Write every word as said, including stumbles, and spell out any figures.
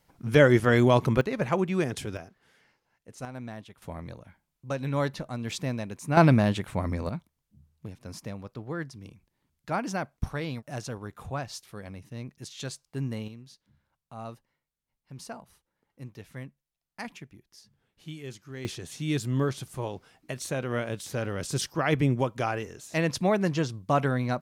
Very, very welcome. But David, how would you answer that? It's not a magic formula. But in order to understand that it's not a magic formula, we have to understand what the words mean. God is not praying as a request for anything. It's just the names of himself in different attributes. He is gracious. He is merciful, et cetera, et cetera. It's describing what God is. And it's more than just buttering up